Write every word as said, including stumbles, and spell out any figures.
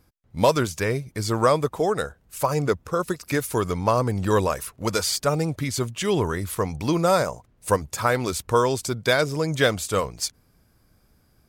Mother's Day is around the corner. Find the perfect gift for the mom in your life with a stunning piece of jewelry from Blue Nile. From timeless pearls to dazzling gemstones,